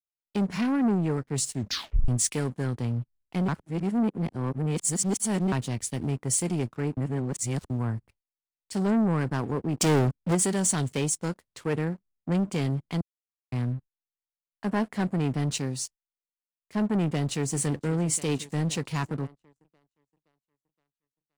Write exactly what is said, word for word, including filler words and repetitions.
Empower New Yorkers through training, skill building, and projects that make the city a great work. To learn more about what we do, visit us on Facebook, Twitter, LinkedIn, and Instagram. About Company Ventures. Company Ventures is an early-stage venture capital